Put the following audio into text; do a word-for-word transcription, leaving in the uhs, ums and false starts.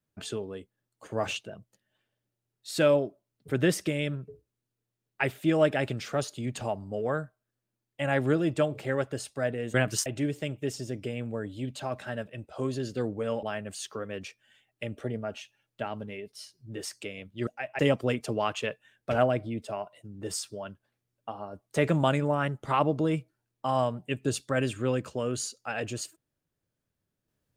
absolutely crushed them. So for this game, I feel like I can trust Utah more. And I really don't care what the spread is. We're gonna have to, I do think this is a game where Utah kind of imposes their will line of scrimmage and pretty much dominates this game. You, I, I stay up late to watch it, but I like Utah in this one. Uh, take a money line, probably. Um, if the spread is really close, I just